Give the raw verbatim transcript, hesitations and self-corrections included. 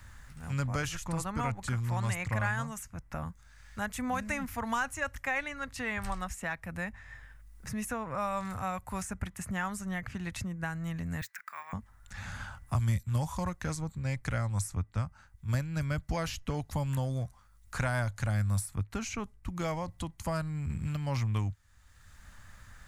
Не, не беше конспиративно да настроена. Какво не е края на света? Значи моята информация така или иначе има навсякъде. В смисъл, а, ако се притеснявам за някакви лични данни или нещо такова. Ами, много хора казват, не е края на света. Мен не ме плаши толкова много края, край на света, защото тогава то това е, не можем да го